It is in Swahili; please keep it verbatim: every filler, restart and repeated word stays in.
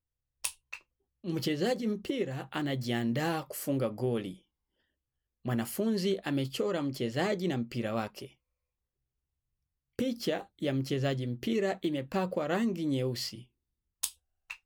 Mchezaji mpira anajiandaa kufunga goli. Mwanafunzi amechora mchezaji na mpira wake. Picha ya mchezaji mpira imepakwa rangi nyeusi.